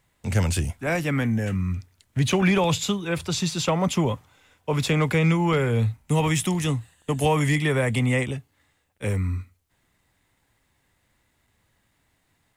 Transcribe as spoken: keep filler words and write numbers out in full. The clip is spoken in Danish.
kan man sige. Ja, jamen, øh, vi tog lige et års tid efter sidste sommertur, hvor vi tænkte, okay, nu, øh, nu hopper vi i studiet. Nu prøver vi virkelig at være geniale. Øhm.